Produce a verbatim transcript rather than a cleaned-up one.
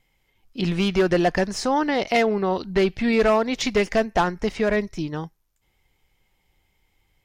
Il video della canzone è uno dei più ironici del cantante fiorentino.